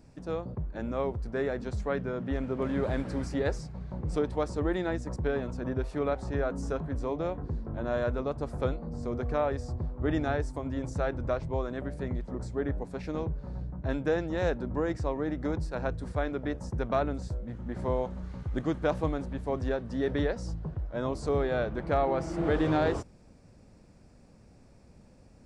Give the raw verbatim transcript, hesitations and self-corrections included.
And now today I just tried the B M W M two C S. So it was a really nice experience. I did a few laps here at Circuit Zolder and I had a lot of fun. So the car is really nice from the inside, the dashboard and everything. It looks really professional. And then yeah, the brakes are really good. I had to find a bit the balance before, the good performance before the, the A B S. And also yeah, the car was really nice.